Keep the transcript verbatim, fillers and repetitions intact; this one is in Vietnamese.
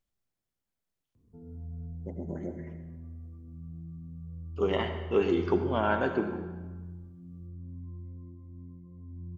Tôi á, tôi thì cũng uh, nói chung